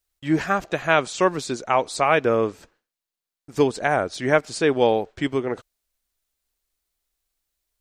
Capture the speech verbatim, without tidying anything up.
you have to have services outside of those ads. So you have to say, well, people are going to